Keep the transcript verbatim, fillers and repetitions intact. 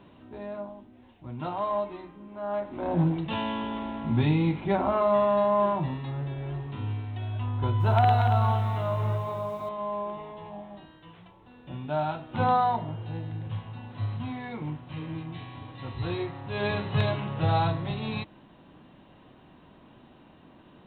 still when all these nightmares become real. 'Cause I don't know, and I don't think you see the places inside me.